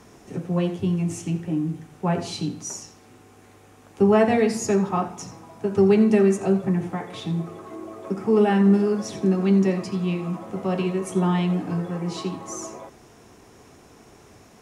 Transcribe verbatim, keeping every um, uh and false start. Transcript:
of waking and sleeping, white sheets. The weather is so hot that the window is open a fraction. The cool air moves from the window to you, the body that's lying over the sheets.